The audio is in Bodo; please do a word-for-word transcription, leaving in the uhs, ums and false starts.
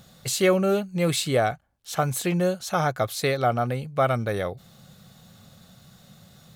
एसेयावनो नेवसिया सानस्त्रिनो साहा कापसे लानानै बारान्दायाव